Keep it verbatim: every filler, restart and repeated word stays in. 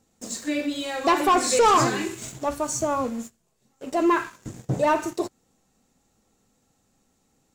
Ik weet niet uh, dat van Sam. Dat van Sam. Ik heb maar... Je had het toch...